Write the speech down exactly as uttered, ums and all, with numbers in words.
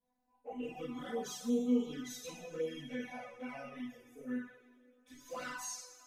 Only when middle school buildings still remain, they have now been converted to flats.